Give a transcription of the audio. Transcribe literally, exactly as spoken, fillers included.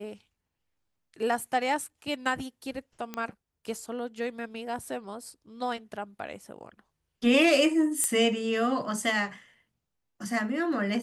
eh, las tareas que nadie quiere tomar, que solo yo y mi amiga hacemos, no entran para ese bono. ¿Qué? ¿Es en serio? O sea, o sea, a mí me molesta